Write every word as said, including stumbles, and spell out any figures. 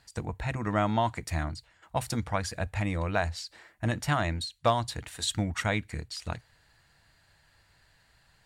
that were peddled around market towns, often priced at a penny or less, and at times bartered for small trade goods like